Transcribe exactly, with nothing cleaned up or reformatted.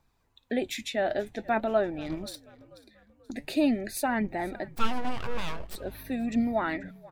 literature of the Babylonians. The king assigned them a daily allowance of food and wine,